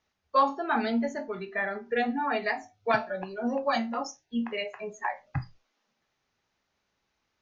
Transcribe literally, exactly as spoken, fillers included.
Póstumamente se publicaron tres novelas, cuatro libros de cuentos y tres ensayos.